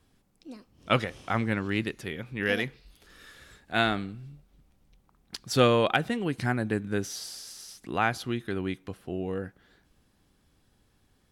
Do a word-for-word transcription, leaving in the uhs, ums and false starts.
No. Okay, I'm going to read it to you. You ready? Yeah. Um, so I think we kind of did this last week or the week before.